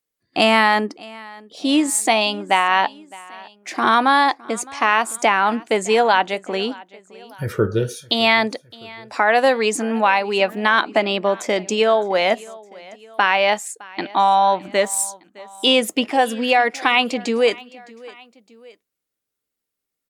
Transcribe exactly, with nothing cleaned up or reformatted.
And he's saying that trauma is passed down physiologically. I've heard this. And part of the reason why we have not been able to deal with bias and all of this is because we are trying to do it